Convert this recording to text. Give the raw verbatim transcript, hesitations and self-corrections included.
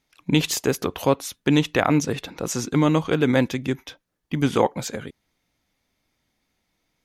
Nichtsdestotrotz bin ich der Ansicht, dass es immer noch Elemente gibt, die Besorgnis erregen.